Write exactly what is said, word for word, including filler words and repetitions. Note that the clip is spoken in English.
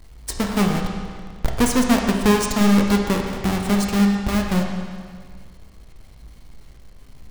For her, this was not the first time that Edward and the first time ever.